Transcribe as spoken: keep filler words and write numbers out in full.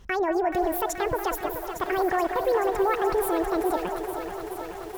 I know you are doing such ample justice that I am growing every moment more unconcerned and indifferent.